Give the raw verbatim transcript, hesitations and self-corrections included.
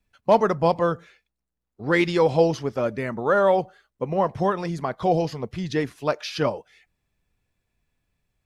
Bumper to Bumper radio host with uh, Dan Barrero, but more importantly, he's my co-host on the P J Flex Show.